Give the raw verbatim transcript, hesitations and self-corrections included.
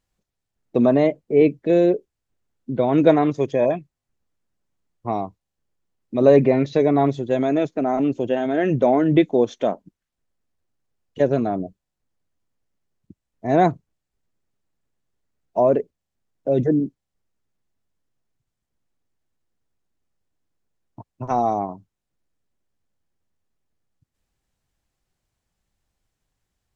तो मैंने एक डॉन का नाम सोचा है। हाँ, मतलब एक गैंगस्टर का नाम सोचा है मैंने, उसका नाम सोचा है मैंने डॉन डी कोस्टा। कैसा नाम है है ना? और अ, जो, हाँ